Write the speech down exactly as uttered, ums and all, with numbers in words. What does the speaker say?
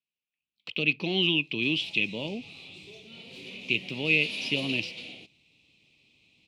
ktorí konzultujú s tebou tie tvoje silné